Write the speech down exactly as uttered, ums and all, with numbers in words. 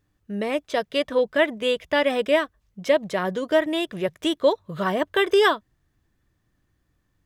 मैं चकित होकर देखता रह गया जब जादूगर ने एक व्यक्ति को गायब कर दिया।